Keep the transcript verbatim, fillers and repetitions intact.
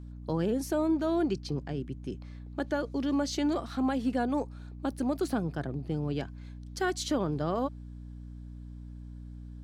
応援ソンドンリチンアイビティ、またうるま市の浜比嘉の松本さんからの電話やチャーチションド